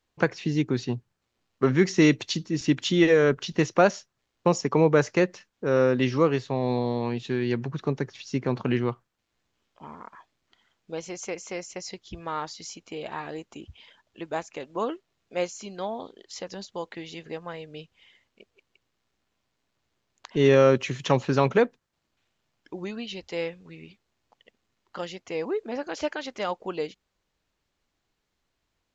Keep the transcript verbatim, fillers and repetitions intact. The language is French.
contact physique aussi. Bah, vu que c'est petit, c'est petit, euh, petit espace, je pense que c'est comme au basket. Euh, les joueurs, ils sont, ils se- il y a beaucoup de contact physique entre les joueurs. Ah. Mais c'est c'est- c'est- c'est ce qui m'a suscité à arrêter le basketball. Mais sinon, c'est un sport que j'ai vraiment aimé. Et euh, tu, tu en faisais en club? Oui, oui, j'étais, oui, oui. Quand j'étais, oui, mais c'est quand, c'est quand j'étais en collège.